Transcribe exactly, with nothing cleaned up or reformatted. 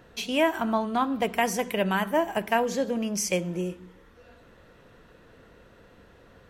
Coneixia amb el nom de casa cremada a causa d'un incendi.